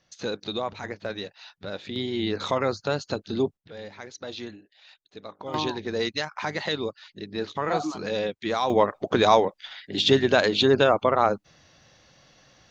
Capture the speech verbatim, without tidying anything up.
استبدلوها بحاجة تانية. بقى في الخرز ده استبدلوه بحاجة اسمها جل، بتبقى كور جل اه. كده. هي دي حاجة حلوة لأن لا الخرز ما. آه، بيعور، ممكن يعور. الجل لا، الجل ده عبارة عن